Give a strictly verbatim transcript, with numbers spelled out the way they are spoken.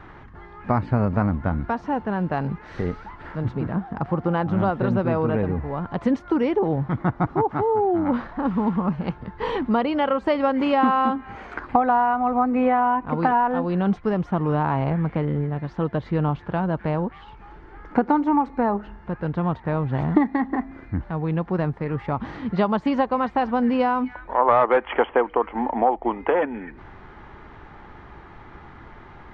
Passa de tant en tant. Passa de tant en tant. Sí. Doncs mira, afortunats nosaltres de veure't en cua. Et sents torero? Uh-huh! Molt bé. Marina Rossell, bon dia! Hola, molt bon dia, què tal? Avui no ens podem saludar, eh, amb aquella salutació nostra de peus. Petons amb els peus. Petons amb els peus, eh? Avui no podem fer-ho, això. Jaume Sisa, com estàs? Bon dia. Hola, veig que esteu tots molt contents.